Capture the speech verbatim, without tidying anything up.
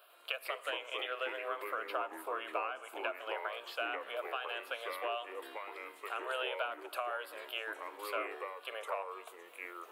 get something in your living room for a try before you buy, we can definitely arrange that. We have financing as well. I'm really about guitars and gear, so give me a call.